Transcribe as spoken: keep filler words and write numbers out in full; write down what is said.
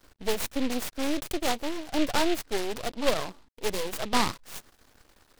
This can be screwed together and unscrewed at will. It is a box.